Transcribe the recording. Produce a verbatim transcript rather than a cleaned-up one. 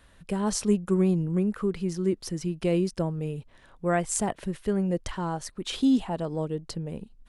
ghastly grin wrinkled his lips as he gazed on me, where I sat fulfilling the task which he had allotted to me.